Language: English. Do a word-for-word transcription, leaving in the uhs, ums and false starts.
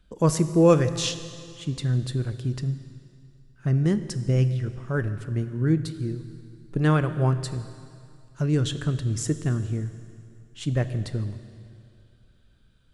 Osipovich, she turned to Rakitin. I meant to beg your pardon for being rude to you, but now I don't want to. Alyosha, come to me, sit down here. She beckoned to him.